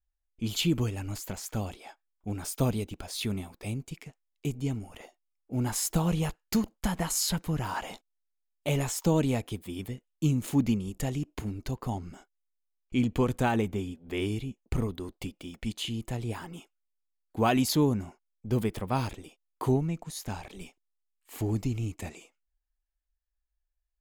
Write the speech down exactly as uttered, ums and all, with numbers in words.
Il cibo è la nostra storia, una storia di passione autentica e di amore. Una storia tutta da assaporare. È la storia che vive in food in italy punto com, il portale dei veri prodotti tipici italiani. Quali sono? Dove trovarli? Come gustarli? Food in Italy.